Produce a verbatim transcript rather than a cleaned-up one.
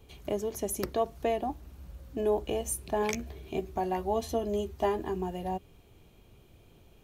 Es dulcecito, pero no es tan empalagoso ni tan amaderado.